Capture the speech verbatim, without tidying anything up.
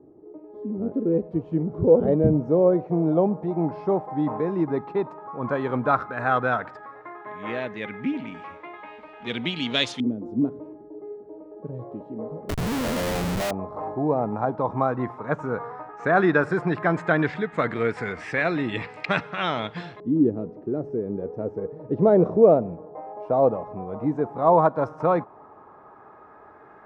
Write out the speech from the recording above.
Sie hat Rettich im Korb. Einen solchen lumpigen Schuft wie Billy the Kid unter ihrem Dach beherbergt. Ja, der Billy. Der Billy weiß, wie man's macht. Rettich im Korb. Oh Mann, Juan, halt doch mal die Fresse. Sally, das ist nicht ganz deine Schlüpfergröße. Sally. Die hat Klasse in der Tasse. Ich meine, Juan, schau doch nur, diese Frau hat das Zeug...